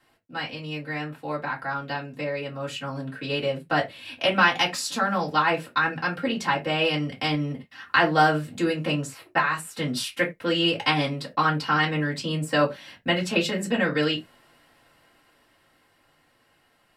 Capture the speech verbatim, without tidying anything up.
my Enneagram four background, I'm very emotional and creative, but in my external life, I'm I'm pretty type A, and and I love doing things fast and strictly and on time and routine. So meditation's been a really